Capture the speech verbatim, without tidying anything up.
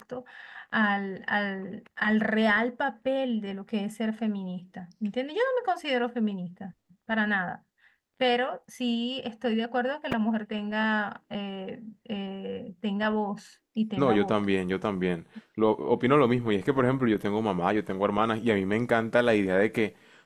al, al, al real papel de lo que es ser feminista. ¿Entiendes? Yo no me considero feminista, para nada. Pero sí estoy de acuerdo que la mujer tenga, eh, eh, tenga voz y No, tenga yo voto. también, yo también. Lo, opino lo mismo. Y es que, por ejemplo, yo tengo mamá, yo tengo hermanas, y a mí me encanta la idea de que